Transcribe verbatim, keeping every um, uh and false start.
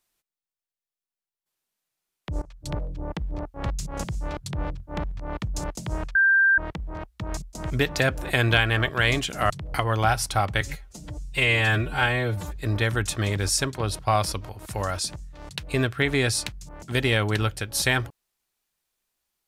Bit depth and dynamic range are our last topic, and I have endeavored to make it as simple as possible for us. In the previous video, we looked at sample